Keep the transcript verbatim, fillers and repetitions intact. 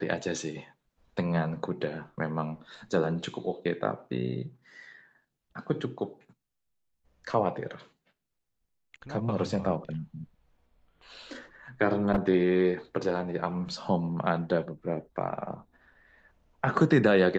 ngerti aja sih, dengan kuda memang jalan cukup oke, tapi aku cukup khawatir. Kamu Kenapa kamu harusnya tahu khawatir? kan, karena di perjalanan di Amshom ada beberapa. Aku tidak yakin